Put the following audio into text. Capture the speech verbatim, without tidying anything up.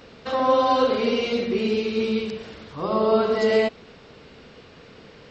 Holy be, holy.